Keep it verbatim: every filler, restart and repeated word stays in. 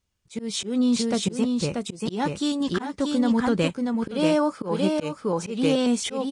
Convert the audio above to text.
中就任したジュゼッペ・ディアキーニ監督の下でプレーオフを経てセリエ A 昇